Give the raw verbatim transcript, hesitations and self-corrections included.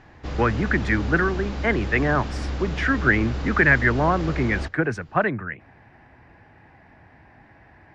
Well, you could do literally anything else. With TruGreen, you could have your lawn looking as good as a putting green.